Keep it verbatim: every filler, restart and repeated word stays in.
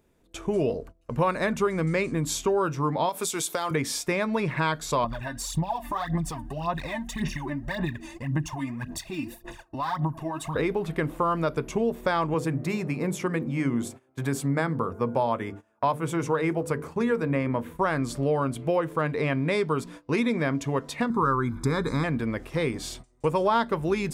Tool. Upon entering the maintenance storage room, officers found a Stanley hacksaw that had small fragments of blood and tissue embedded in between the teeth. Lab reports were able to confirm that the tool found was indeed the instrument used to dismember the body. Officers were able to clear the name of friends, Lauren's boyfriend, and neighbors, leading them to a temporary dead end in the case. With a lack of leads,